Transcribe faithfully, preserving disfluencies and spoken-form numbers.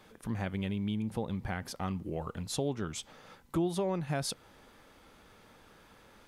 from having any meaningful impacts on war and soldiers. Gülzow and Hess